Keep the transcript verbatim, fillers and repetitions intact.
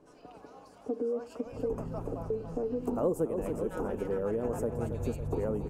I don't think an exit tonight in the area unless I can just barely